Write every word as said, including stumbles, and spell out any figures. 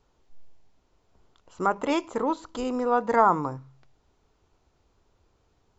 смотреть русские мелодрамы